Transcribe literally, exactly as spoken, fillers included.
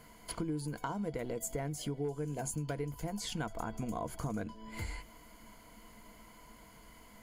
muskulösen Arme der Let's Dance-Jurorin lassen bei den Fans Schnappatmung aufkommen.